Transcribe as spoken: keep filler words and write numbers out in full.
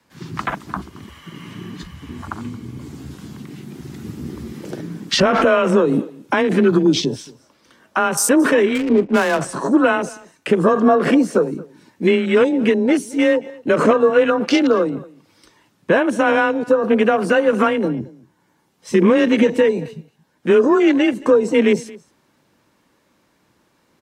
Schreibt er also, eine von den Grusches. A Simcha hi mit nayas chulas kevod malchisoi. Wie joim genisje lechol oilom kiloi. Beim Sarang hat man gedacht, sei ihr weinen. Sie möge die Geteig. Wir ruhen Livkois ilis